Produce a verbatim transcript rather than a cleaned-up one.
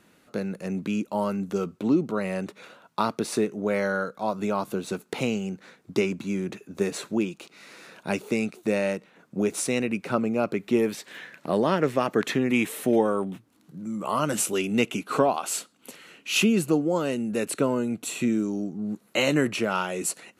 and, and be on the Blue brand, opposite where all the Authors of Pain debuted this week. I think that with Sanity coming up, it gives a lot of opportunity for, honestly, Nikki Cross. She's the one that's going to energize